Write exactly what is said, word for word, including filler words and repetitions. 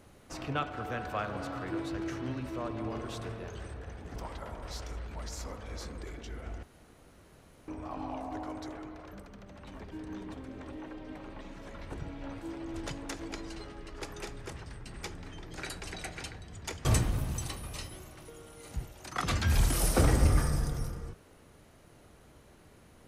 This cannot prevent violence, Kratos. I truly thought you understood that. I thought I understood. My son is in danger. Allow harm to come to him.